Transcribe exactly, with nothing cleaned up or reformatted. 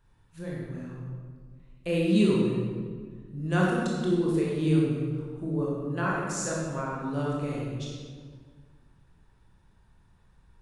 Very well. A yeoman. Nothing to do with a yeoman who will not accept my love gauge.